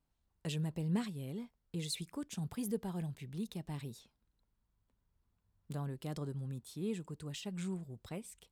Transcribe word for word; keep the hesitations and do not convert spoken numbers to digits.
Je m'appelle Marielle et je suis coach en prise de parole en public à Paris. Dans le cadre de mon métier, je côtoie chaque jour ou presque